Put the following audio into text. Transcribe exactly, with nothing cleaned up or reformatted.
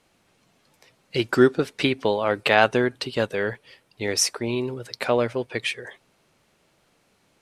A group of people are gathered together near a screen with a colorful picture.